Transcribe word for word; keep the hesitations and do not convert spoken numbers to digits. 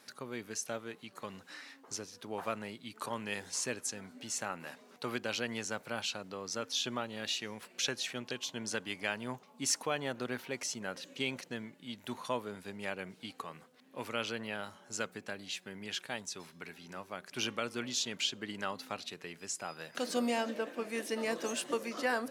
dodatkowej wystawy ikon zatytułowanej Ikony sercem pisane. To wydarzenie zaprasza do zatrzymania się w przedświątecznym zabieganiu i skłania do refleksji nad pięknym i duchowym wymiarem ikon. O wrażenia zapytaliśmy mieszkańców Brwinowa, którzy bardzo licznie przybyli na otwarcie tej wystawy. To, co miałam do powiedzenia, to już powiedziałam.